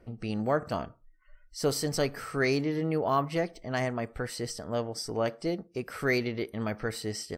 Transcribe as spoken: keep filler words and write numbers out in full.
being worked on. So since I created a new object and I had my persistent level selected, it created it in my persistent